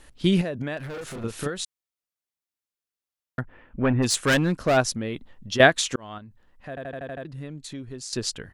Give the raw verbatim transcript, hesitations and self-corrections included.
He had met her for the first time when his friend and classmate, Jack Strawn, had added him to his sister.